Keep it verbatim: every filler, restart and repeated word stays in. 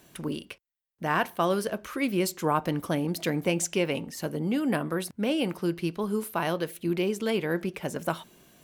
week. That follows a previous drop in claims during Thanksgiving, so the new numbers may include people who filed a few days later because of the